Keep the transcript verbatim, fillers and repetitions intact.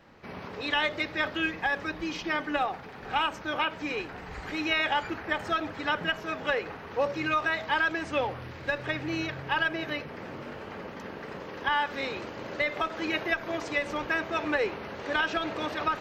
Il a été perdu un petit chien blanc, race de ratier. Prière à toute personne qui l'apercevrait ou qui l'aurait à la maison de prévenir à la mairie. A V. Les propriétaires fonciers sont informés que l'agent de conservation